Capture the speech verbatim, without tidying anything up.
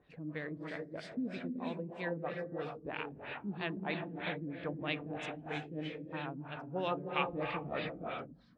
become very stressed out too, because all they hear about school is bad. And I, I really don't like that situation. Um, that's a whole other topic.